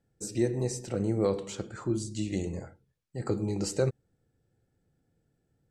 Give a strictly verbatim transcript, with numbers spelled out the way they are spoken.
Zwiednie stroniły od przepychu zdziwienia, jak od niedostępnej